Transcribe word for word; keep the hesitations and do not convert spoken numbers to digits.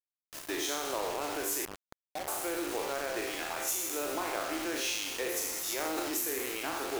Deja la o rată secundă. Astfel, votarea devine mai simplă, mai rapidă și, esențial, este eliminată